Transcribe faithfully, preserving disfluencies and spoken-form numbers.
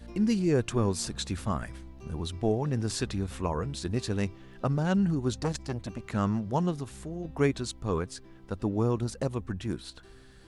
In the year twelve sixty-five, there was born in the city of Florence in Italy a man who was destined to become one of the four greatest poets that the world has ever produced.